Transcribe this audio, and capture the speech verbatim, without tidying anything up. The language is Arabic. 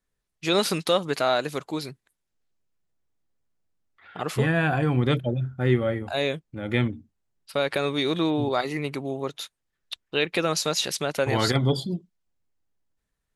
جوناثان طه بتاع ليفركوزن، عارفه؟ يا ايوه، مدافع ده، ايوه ايوه. ايوه. ده جامد. فكانوا بيقولوا عايزين يجيبوه برضه. غير كده ما سمعتش اسماء تانية هو جامد بصراحة. اصلا.